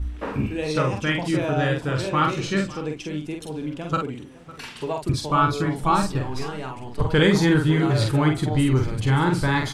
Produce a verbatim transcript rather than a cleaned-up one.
So thank you for that uh, sponsorship and sponsoring podcast. Today's interview is going to be with John Baxter.